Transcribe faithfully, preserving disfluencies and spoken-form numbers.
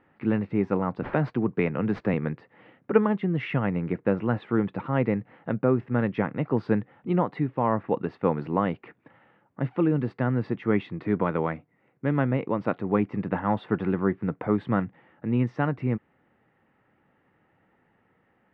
Glenity is allowed to fester would be an understatement. But imagine The Shining if there's less rooms to hide in, and both men are Jack Nicholson, and you're not too far off what this film is like. I fully understand the situation too, by the way. Me and my mate once had to wait into the house for a delivery from the postman, and the insanity